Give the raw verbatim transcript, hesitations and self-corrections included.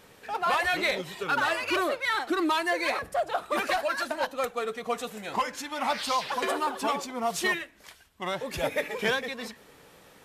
만약에 아, 만약에 그럼, 그럼 만약에 이렇게 걸쳤으면 어떡할 거야? 이렇게 걸쳤으면 걸치면 합쳐. 걸치면 합쳐. 걸치면 합쳐. 칠. 그래. 오케이. 계란 깨듯이.